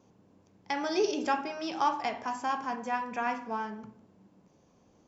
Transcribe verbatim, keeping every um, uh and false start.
Emily is dropping me off at Pasir Panjang Drive one